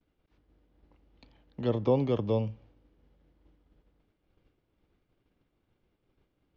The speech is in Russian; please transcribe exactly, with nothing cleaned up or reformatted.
гордон гордон